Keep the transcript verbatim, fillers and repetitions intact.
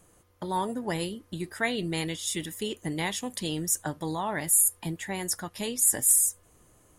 Along the way, Ukraine managed to defeat the national teams of Belarus and Transcaucasus.